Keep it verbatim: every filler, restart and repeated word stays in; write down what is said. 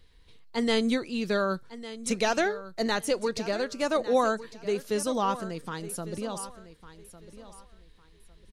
And then you're either and then you're together either, and that's it. We're together, together, together, or they fizzle off and they find somebody else.